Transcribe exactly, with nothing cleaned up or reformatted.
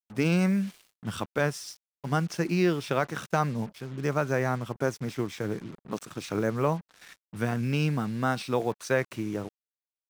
דין מחפש אומן צעיר שרק החתמנו, שבדיעבד זה היה מחפש מישהו שלא צריך לשלם לו, ואני ממש לא רוצה כי